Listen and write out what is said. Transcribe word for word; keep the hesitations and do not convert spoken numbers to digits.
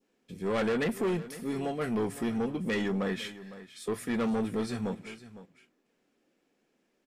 Viu? Olha, eu nem fui, fui irmão mais novo, fui irmão do meio, mas sofri na mão dos meus irmãos.